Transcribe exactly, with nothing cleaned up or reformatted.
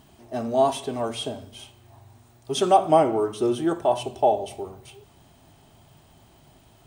and lost in our sins. Those are not my words. Those are your Apostle Paul's words.